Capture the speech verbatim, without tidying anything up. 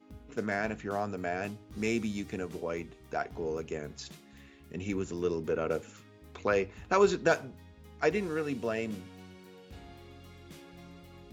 the man, if you're on the man, maybe you can avoid that goal against. And he was a little bit out of play. That was that. I didn't really blame